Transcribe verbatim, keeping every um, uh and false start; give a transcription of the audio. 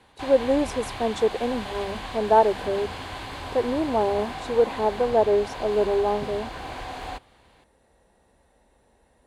She would lose his friendship anyhow when that occurred, but meanwhile she would have the letters a little longer.